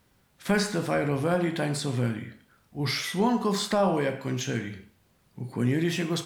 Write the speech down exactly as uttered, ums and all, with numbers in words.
Festę fajroweli, tańcoweli. Już słonko wstało, jak kończyli. Ukłonili się gospodarze